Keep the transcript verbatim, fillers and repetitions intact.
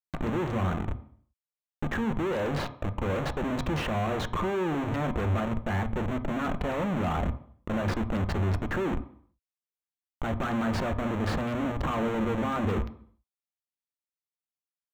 It is lying. The truth is, of course, that Mister Shaw is cruelly hampered by the fact that he cannot tell any lie unless he thinks it is the truth. I find myself under the same intolerable bondage.